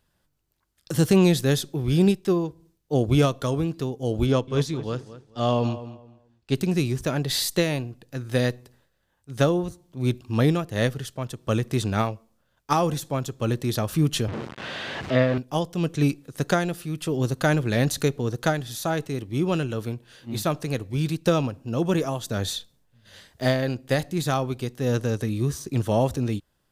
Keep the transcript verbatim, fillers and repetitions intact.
The thing is this, we need to, or we are going to, or we are busy with um, getting the youth to understand that though we may not have responsibilities now, our responsibility is our future. And ultimately, the kind of future or the kind of landscape or the kind of society that we want to live in mm. is something that we determine. Nobody else does. And that is how we get the, the, the youth involved in the